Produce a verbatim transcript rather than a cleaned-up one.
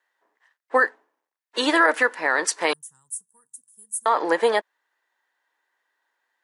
Were either of your parents paying child support to kids not living at